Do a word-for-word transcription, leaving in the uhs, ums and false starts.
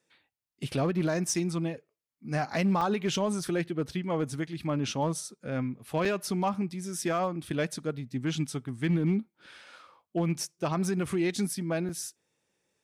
Ich glaube, die Lions sehen so eine, eine einmalige Chance, ist vielleicht übertrieben, aber jetzt wirklich mal eine Chance, ähm, Feuer zu machen dieses Jahr und vielleicht sogar die Division zu gewinnen. Und da haben sie in der Free Agency meines